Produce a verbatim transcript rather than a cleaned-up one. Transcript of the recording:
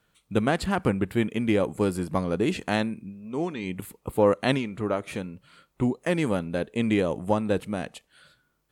The match happened between India versus Bangladesh, and no need f- for any introduction to anyone that India won that match.